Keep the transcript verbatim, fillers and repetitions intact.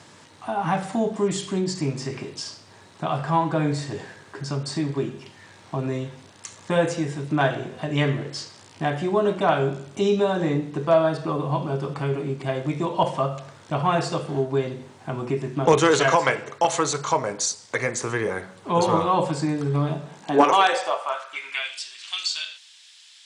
I have four Bruce Springsteen tickets that I can't go to because I'm too weak on the thirtieth of May at the Emirates. Now if you want to go, email in the boaz blog at hotmail dot co dot U K with your offer. The highest offer will win and we'll give the money. Or do it as a comment. Offer as a comment against the video. Or, well. or offers against the comment. And One the highest offer, you can go to the concert